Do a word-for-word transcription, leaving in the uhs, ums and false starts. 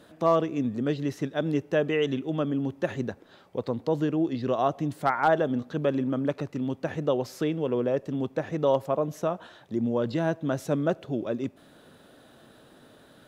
طارئ لمجلس الأمن التابع للأمم المتحدة، وتنتظر إجراءات فعالة من قبل المملكة المتحدة والصين والولايات المتحدة وفرنسا لمواجهة ما سمته الإب